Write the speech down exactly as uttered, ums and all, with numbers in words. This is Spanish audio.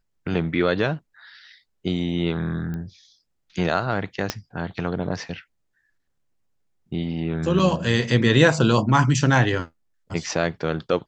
lo envío allá y, mm, y nada, a ver qué hacen, a ver qué logran hacer. Y Solo mm, eh, enviarías a los más millonarios. exacto, el top